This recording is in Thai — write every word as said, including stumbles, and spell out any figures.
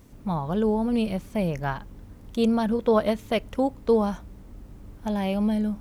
หมอก็รู้ว่ามันมีเอฟเฟกต์อะกินมาทุกตัวเอฟเฟกต์ทุกตัวอะไรก็ไม่รู้